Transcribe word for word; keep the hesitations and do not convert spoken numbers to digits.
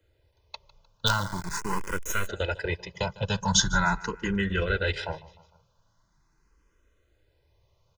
L'album fu apprezzato dalla critica ed è considerato il migliore dai fan.